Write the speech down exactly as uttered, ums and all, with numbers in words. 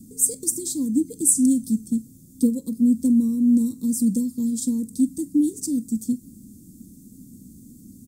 से उसने शादी भी इसलिए की थी कि वो अपनी तमाम नाआसूदा ख्वाहिशात की तकमील चाहती थी।